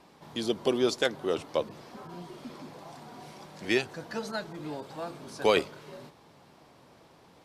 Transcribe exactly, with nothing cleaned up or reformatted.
и за първия сняг, кога ще падне. Вие? Какъв знак би било това? Кой?